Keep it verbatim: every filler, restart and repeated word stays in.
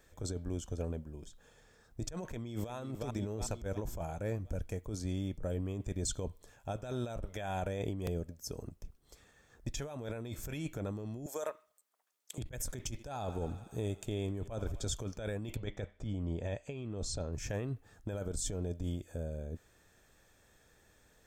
cos'è blues, cosa non è blues. Diciamo che mi vanto di non saperlo fare, perché così probabilmente riesco ad allargare i miei orizzonti. Dicevamo, erano i Freak con I'm a Mover. Il pezzo che citavo e che mio padre fece ascoltare a Nick Beccattini è Ain't No Sunshine, nella versione di... Eh,